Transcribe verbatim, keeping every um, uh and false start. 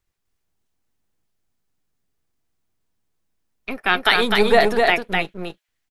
Eh, Eh, kakaknya kakaknya juga juga tuh tuh teknik. teknik.